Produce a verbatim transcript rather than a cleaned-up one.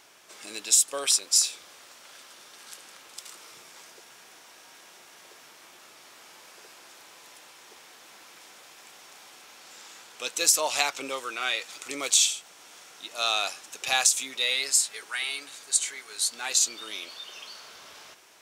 and the dispersants. But this all happened overnight. Pretty much uh, the past few days, it rained. This tree was nice and green.